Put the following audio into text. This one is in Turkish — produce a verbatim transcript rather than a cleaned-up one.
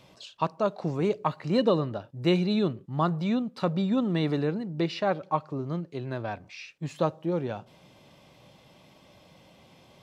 Hatta kuvve-i akliye dalında dehriyun, maddiyun, tabiyun meyvelerini beşer aklının eline vermiş. Üstad diyor ya,